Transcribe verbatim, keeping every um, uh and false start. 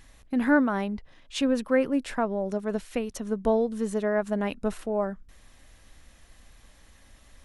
In her mind, she was greatly troubled over the fate of the bold visitor of the night before.